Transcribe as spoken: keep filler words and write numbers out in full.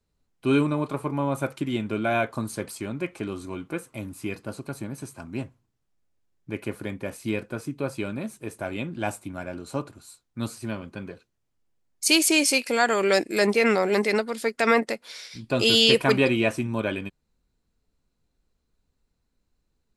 Tú de una u otra forma vas adquiriendo la concepción de que los golpes en ciertas ocasiones están bien. De que frente a ciertas situaciones está bien lastimar a los otros. No sé si me va a entender. Sí, sí, sí, claro, lo, lo entiendo, lo entiendo perfectamente. Entonces, ¿qué Y pues cambiaría sin moral en